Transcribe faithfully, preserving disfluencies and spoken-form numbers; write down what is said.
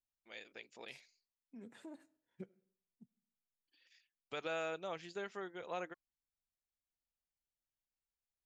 thankfully. But uh, no, she's there for a, good- a lot of great.